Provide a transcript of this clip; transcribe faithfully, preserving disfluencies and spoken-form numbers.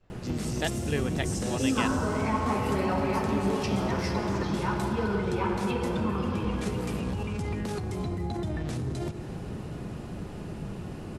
That blue attacks one again.